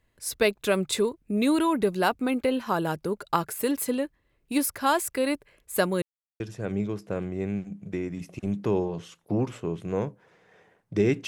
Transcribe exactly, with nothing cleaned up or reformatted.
سپیکٹرم چھُ نیورو ڈیولپمنٹل حالاتُک اکھ سلسلہٕ یُس خاص کٔرِتھ سمٲجی amigos también de distintos cursos, ¿no? De hecho,